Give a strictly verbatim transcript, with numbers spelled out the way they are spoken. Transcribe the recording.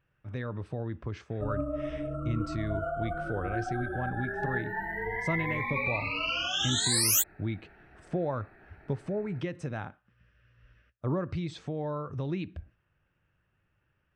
there before we push forward into week four. Did I say week one? Week three. Sunday Night Football into week four. Before we get to that, I wrote a piece for The Leap